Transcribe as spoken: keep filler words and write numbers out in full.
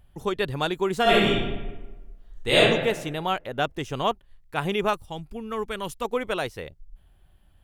মোৰ সৈতে ধেমালি কৰিছা নেকি? তেওঁলোকে চিনেমাৰ এডাপটেশ্যনত কাহিনীভাগ সম্পূৰ্ণৰূপে নষ্ট কৰি পেলাইছে।